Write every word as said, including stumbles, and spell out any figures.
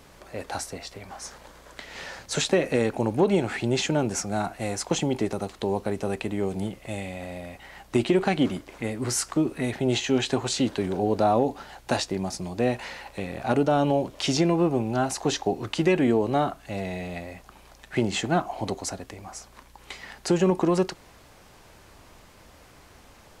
達成しています。そしてこのボディのフィニッシュなんですが、少し見ていただくとお分かりいただけるように、できる限り薄くフィニッシュをしてほしいというオーダーを出していますので、アルダーの生地の部分が少しこう浮き出るようなフィニッシュが施されています。通常のクローゼット